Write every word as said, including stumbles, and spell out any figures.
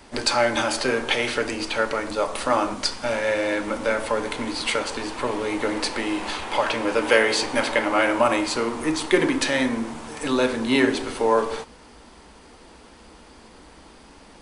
The town has to pay for these turbines up front, um, therefore the community trust is probably going to be parting with a very significant amount of money. So it's going to be ten, eleven years before